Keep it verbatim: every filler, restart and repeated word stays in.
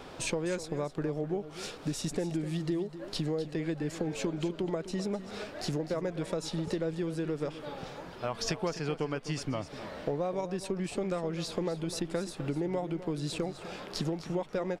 Surveillance, on va appeler robots, des systèmes de vidéo qui vont intégrer des fonctions d'automatisme qui vont permettre de faciliter la vie aux éleveurs. Alors c'est quoi ces automatismes? On va avoir des solutions d'enregistrement de séquences, de mémoire de position qui vont pouvoir permettre